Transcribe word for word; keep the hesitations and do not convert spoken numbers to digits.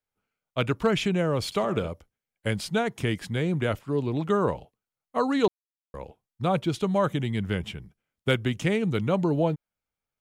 a Depression-era startup, and snack cakes named after a little girl, a real girl, not just a marketing invention, that became the number one